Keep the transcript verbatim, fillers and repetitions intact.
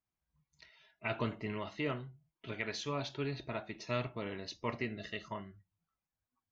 A continuación, regresó a Asturias para fichar por el Sporting de Gijón.